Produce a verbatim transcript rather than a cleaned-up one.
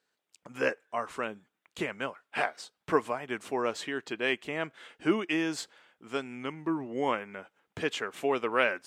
that our friend Cam Miller has provided for us here today. Cam, who is the number one pitcher for the Reds?